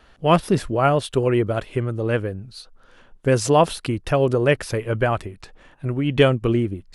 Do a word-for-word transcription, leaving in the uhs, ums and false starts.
What's this wild story about him and the Levins? Veslovsky told Alexei about it, and we don't believe it.